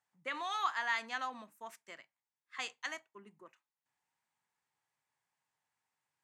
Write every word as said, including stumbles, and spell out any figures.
demowo ala nyalawma foftere hay alet o liggoto